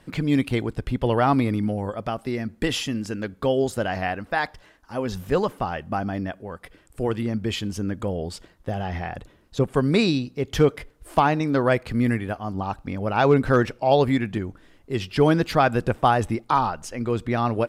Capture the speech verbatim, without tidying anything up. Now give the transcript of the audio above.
communicate with the people around me anymore about the ambitions and the goals that I had. In fact, I was vilified by my network for the ambitions and the goals that I had. So for me, it took finding the right community to unlock me. And what I would encourage all of you to do is join the tribe that defies the odds and goes beyond what